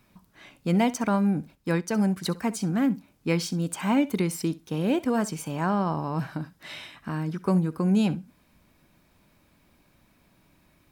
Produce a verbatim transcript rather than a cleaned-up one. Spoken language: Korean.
옛날처럼 열정은 부족하지만 열심히 잘 들을 수 있게 도와주세요. 아, 육공육공님.